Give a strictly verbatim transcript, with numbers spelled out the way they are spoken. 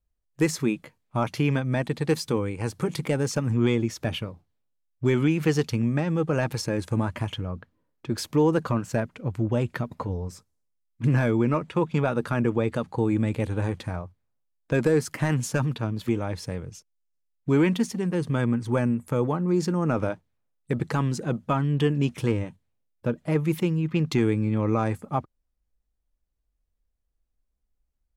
This week, our team at Meditative Story has put together something really special. We're revisiting memorable episodes from our catalogue to explore the concept of wake-up calls. No, we're not talking about the kind of wake-up call you may get at a hotel, though those can sometimes be lifesavers. We're interested in those moments when, for one reason or another, it becomes abundantly clear that everything you've been doing in your life up